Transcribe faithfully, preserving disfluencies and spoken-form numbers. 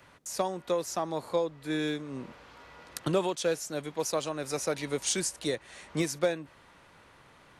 Są to samochody nowoczesne, wyposażone w zasadzie we wszystkie niezbędne